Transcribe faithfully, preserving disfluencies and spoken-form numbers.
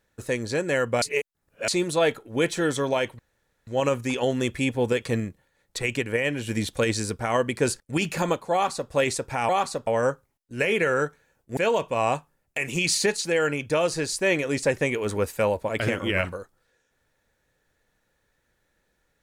things in there, but it seems like Witchers are like one of the only people that can take advantage of these places of power, because we come across a place of power, across a power later, Philippa, and he sits there and he does his thing. At least I think it was with Philippa. I can't I, yeah. remember.